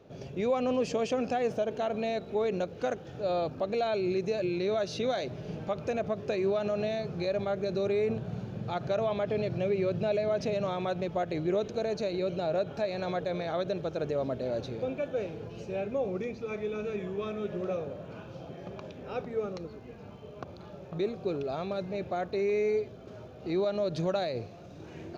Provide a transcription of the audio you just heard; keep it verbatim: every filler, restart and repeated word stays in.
યુવાનોનું શોષણ થાય, સરકારને કોઈ નક્કર પગલાં લીધે લેવા સિવાય ફક્ત ને ફક્ત યુવાનોને ગેરમાર્ગે દોરીને આ કરવા માટેની એક નવી યોજના લેવા છે, એનો આમ આદમી પાર્ટી વિરોધ કરે છે। યોજના રદ થાય એના માટે અમે આવેદનપત્ર દેવા માટે આવ્યા છીએ। પંકજભાઈ, શહેરમાં હોર્ડિંગ્સ લાગેલા છે, યુવાનો જોડાવો, આપ યુવાનોને શું કહેશો? બિલકુલ, આમ આદમી પાર્ટી યુવાનો જોડાય